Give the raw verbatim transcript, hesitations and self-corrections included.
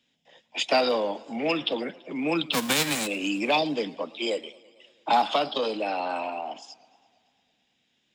È stato molto, molto bene e grande il portiere. Ha fatto della,